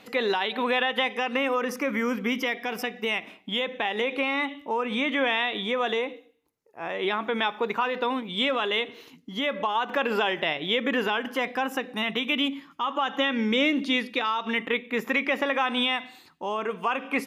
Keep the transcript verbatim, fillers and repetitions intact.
इसके लाइक वगैरह चेक कर लें और इसके व्यूज़ भी चेक कर सकते हैं। ये पहले के हैं और ये जो है ये वाले यहाँ पे मैं आपको दिखा देता हूँ, ये वाले ये बाद का रिजल्ट है, ये भी रिजल्ट चेक कर सकते हैं। ठीक है जी, अब आते हैं मेन चीज़ कि आपने ट्रिक किस तरीके से लगानी है और वर्क किस